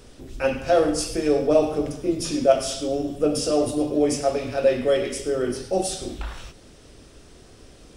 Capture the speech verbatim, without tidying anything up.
and parents feel welcomed into that school, themselves not always having had a great experience of school.